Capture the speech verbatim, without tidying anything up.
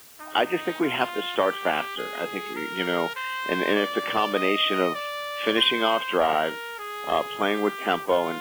I just think we have to start faster. I think, you know, and, and it's a combination of finishing off drives, uh, playing with tempo, and